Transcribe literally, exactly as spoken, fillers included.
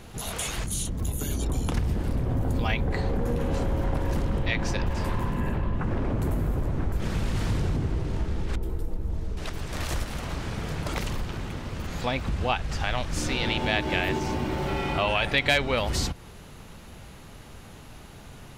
Options available. Blank. Exit. Blank what? I don't see any bad guys. Oh, I think I will.